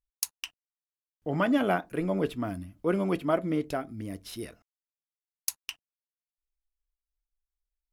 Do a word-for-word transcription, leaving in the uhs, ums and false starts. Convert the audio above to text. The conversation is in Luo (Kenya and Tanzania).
Omanyala ringo ng'wech mane? Oringo ng'wech mar mita mia achiel.